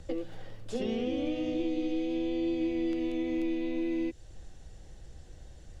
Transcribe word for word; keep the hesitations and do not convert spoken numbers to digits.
T